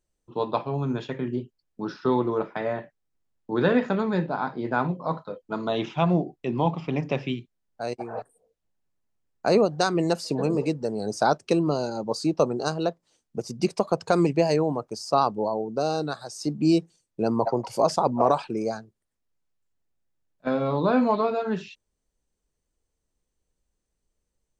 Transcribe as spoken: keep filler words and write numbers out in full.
وتوضح لهم المشاكل دي والشغل والحياة. وده بيخليهم يدع- يدعموك أكتر لما يفهموا الموقف اللي أنت فيه. ايوه، ايوه، الدعم النفسي مهم جدا. يعني ساعات كلمة بسيطة من اهلك بتديك طاقة تكمل بيها يومك الصعب، او ده انا حسيت بيه لما كنت في اصعب مراحلي يعني. أه والله الموضوع ده مش